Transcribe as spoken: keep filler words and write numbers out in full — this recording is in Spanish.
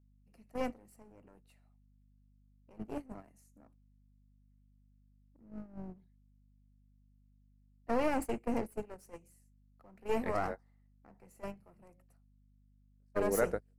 Es que estoy entre el seis y el ocho. El diez no es, ¿no? Mm. Te voy a decir que es del siglo seis, con riesgo a, a que sea incorrecto. Pero sí,